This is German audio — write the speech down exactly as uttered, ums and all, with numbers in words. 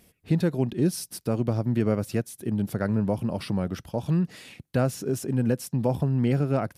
Hintergrund ist, darüber haben wir bei Was Jetzt in den vergangenen Wochen auch schon mal gesprochen, dass es in den letzten Wochen mehrere